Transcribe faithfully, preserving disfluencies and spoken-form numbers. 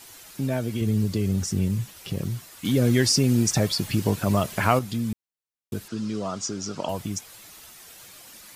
navigating the dating scene, Kim? You know, you're seeing these types of people come up. How do you, with the nuances of all these